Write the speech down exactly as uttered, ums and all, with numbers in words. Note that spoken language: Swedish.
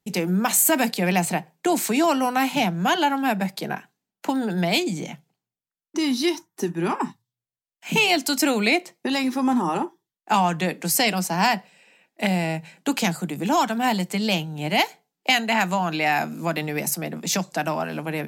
det är en massa böcker jag vill läsa där. Då får jag låna hem alla de här böckerna på mig. Det är jättebra. Helt otroligt. Hur länge får man ha dem? Ja, då, då säger de så här. Eh, då kanske du vill ha de här lite längre än det här vanliga, vad det nu är som är tjugoåtta dagar eller vad det